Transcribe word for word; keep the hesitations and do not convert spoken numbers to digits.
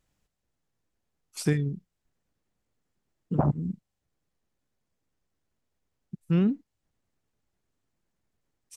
Sí. Ujú. Ujú.